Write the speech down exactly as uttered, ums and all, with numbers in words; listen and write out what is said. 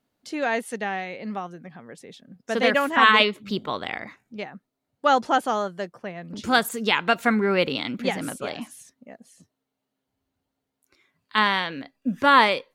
two Aes Sedai involved in the conversation. But so they don't have five the, people there. Yeah. Well, plus all of the clan chiefs. Plus, yeah, but from Ruidian, presumably. Yes, yes, yes. Um, but